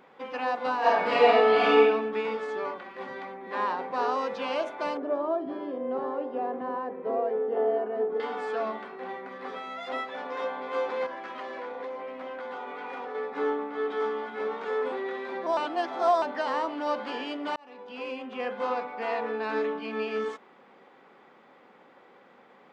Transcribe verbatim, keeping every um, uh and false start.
Τραβάδε πίσω να πάω και στα Αντρογίνο για να το χαιρετήσω. Πάνε θα κάνω την αρκή και ποτέ να αρκινήσω.